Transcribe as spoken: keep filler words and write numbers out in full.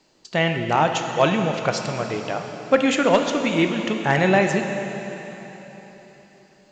understand large volume of customer data, but you should also be able to analyze it